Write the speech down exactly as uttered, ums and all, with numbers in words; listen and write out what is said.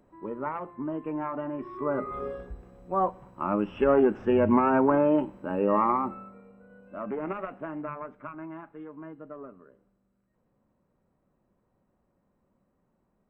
Without making out any slips. Well, I was sure you'd see it my way. There you are. There'll be another ten dollars coming after you've made the delivery.